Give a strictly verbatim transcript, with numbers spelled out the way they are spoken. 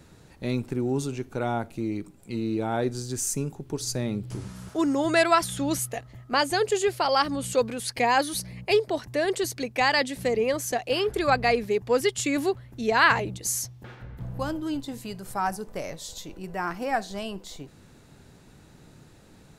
entre o uso de crack e AIDS de cinco por cento. O número assusta, mas antes de falarmos sobre os casos, é importante explicar a diferença entre o H I V positivo e a AIDS. Quando o indivíduo faz o teste e dá reagente,